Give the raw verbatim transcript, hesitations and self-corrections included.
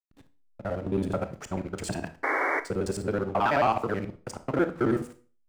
uh, lose about one hundred percent. So this is literally offering a proof